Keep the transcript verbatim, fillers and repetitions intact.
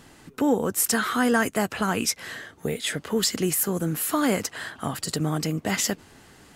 boards to highlight their plight, which reportedly saw them fired after demanding better